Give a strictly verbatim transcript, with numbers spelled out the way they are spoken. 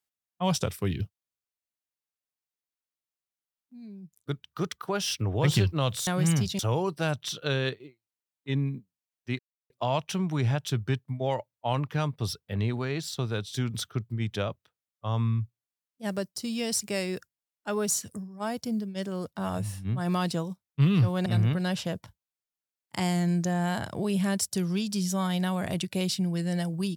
How was that for you? Good, good question. Was it not I was teaching. so that uh, in the autumn we had a bit more on campus anyways, so that students could meet up? Um, yeah, but two years ago, I was right in the middle of mm-hmm. my module, mm-hmm. so in mm-hmm. entrepreneurship, and uh, we had to redesign our education within a week